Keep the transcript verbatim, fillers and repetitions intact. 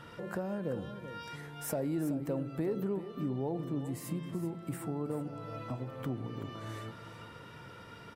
Cara, saíram então Pedro e o outro discípulo e foram ao túmulo.